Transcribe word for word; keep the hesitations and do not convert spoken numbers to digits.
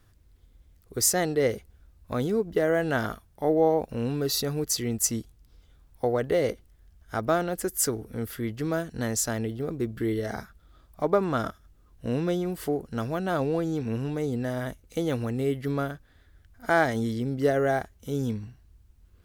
Osiane dɛ ɔnyɛ obiara na ɔwɔ nwomasua ho tsir nti, ɔwɔ dɛ aban no tsetsew mfirdwuma na nsaano bebree a ɔbɛma nwomanyimfo na hɔn a wonyim nhoma nyinaa enya hɔn edwuma a nyenyim biara nnyim.